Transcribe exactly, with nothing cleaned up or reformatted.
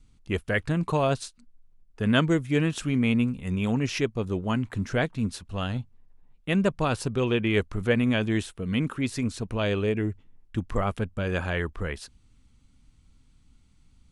the effect on costs, the number of units remaining in the ownership of the one contracting supply, and the possibility of preventing others from increasing supply later to profit by the higher price.